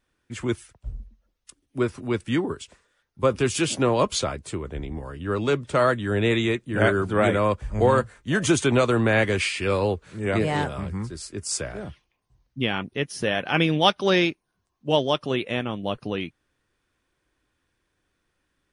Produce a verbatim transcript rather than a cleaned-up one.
with with with viewers. But there's just no upside to it anymore. You're a libtard, you're an idiot, you're, right. you know, mm-hmm. or you're just another MAGA shill. Yeah. You, yeah. You know, mm-hmm. it's, just, it's sad. Yeah. yeah, it's sad. I mean, luckily, well, luckily and unluckily,